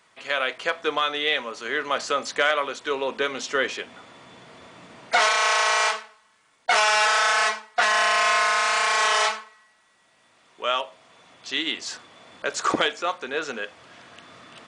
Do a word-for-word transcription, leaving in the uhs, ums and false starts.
had I kept them on the ambulance. So here's my son Skylar. Let's do a little demonstration. Well, geez, that's quite something, isn't it?